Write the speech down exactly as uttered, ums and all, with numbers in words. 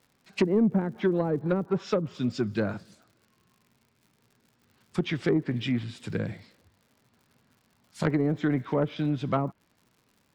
can impact your life, not the substance of death. Put your faith in Jesus today. If I can answer any questions about